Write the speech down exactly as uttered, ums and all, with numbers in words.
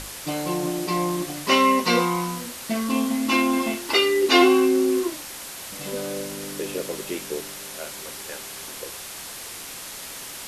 Finish up on the G chord, uh, once down.